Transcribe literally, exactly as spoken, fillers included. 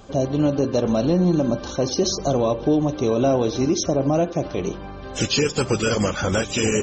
تایدونه د درملنې له متخصص ارواپوه مطیع الله وزیري سره مرکه کړې چې چېرته په دغه مرحله کې